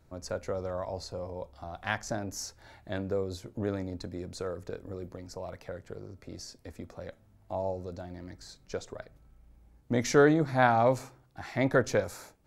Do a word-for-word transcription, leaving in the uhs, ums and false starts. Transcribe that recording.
et cetera. There are also uh, accents, and those really need to be observed. It really brings a lot of character to the piece if you play all the dynamics just right. Make sure you have a handkerchief